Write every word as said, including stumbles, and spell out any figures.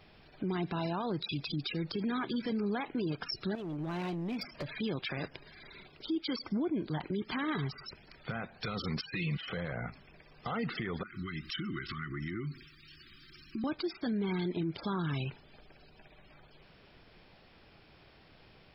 My biology teacher did not even let me explain why I missed the field trip. He just wouldn't let me pass. That doesn't seem fair. I'd feel that way too if I were you. What does the man imply?